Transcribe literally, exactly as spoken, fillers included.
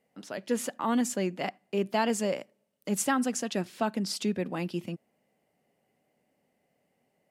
It's like, just honestly, that it that is a, it sounds like such a fucking stupid, wanky thing.